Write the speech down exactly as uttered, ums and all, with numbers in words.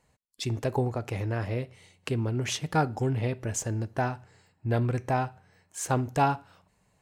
चिंतकों का कहना है कि मनुष्य का गुण है प्रसन्नता, नम्रता, समता